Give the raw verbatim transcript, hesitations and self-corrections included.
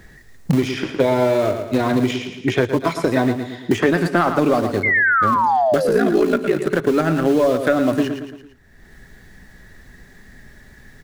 مش يعني مش مش هيكون احسن، يعني مش هينافس تاني على الدوري بعد كده. بس زي ما بقول لك هي الفكره كلها ان هو فعلا ما فيش